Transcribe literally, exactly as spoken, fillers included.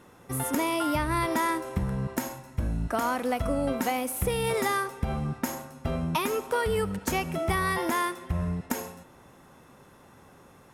Smejala, Karleku vesela, enko ljubček dala.